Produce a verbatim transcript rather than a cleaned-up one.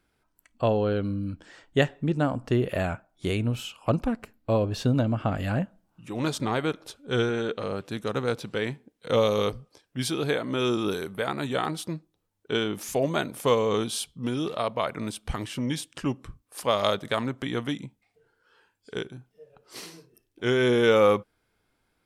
Og øhm, ja, mit navn det er Janus Rønbak, og ved siden af mig har jeg Jonas Neiveldt, øh, og det er godt at være tilbage. Og vi sidder her med øh, Werner Jørgensen, øh, formand for Smedarbejdernes Pensionistklub fra det gamle B og V. Øh, øh, og